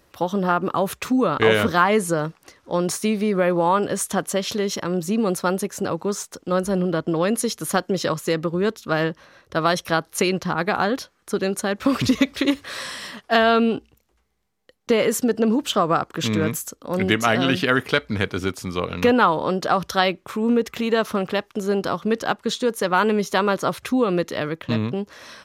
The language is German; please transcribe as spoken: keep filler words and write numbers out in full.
gesprochen haben, auf Tour, ja, auf Reise. Und Stevie Ray Vaughan ist tatsächlich am siebenundzwanzigsten August neunzehnhundertneunzig, das hat mich auch sehr berührt, weil da war ich gerade zehn Tage alt zu dem Zeitpunkt irgendwie, ähm, der ist mit einem Hubschrauber abgestürzt. Mhm. Und, in dem eigentlich äh, Eric Clapton hätte sitzen sollen. Ne? Genau, und auch drei Crewmitglieder von Clapton sind auch mit abgestürzt. Er war nämlich damals auf Tour mit Eric Clapton. Mhm.